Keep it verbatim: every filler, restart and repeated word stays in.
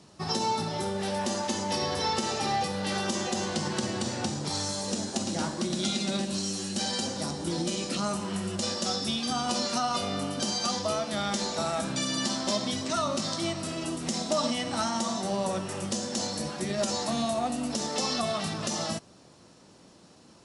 อยากมีเงินอยากมีคำอยากมีงานทำเอาบ้านงานกันบ่มีข้าวกินบ่เห็นอาวรเดือดร้อน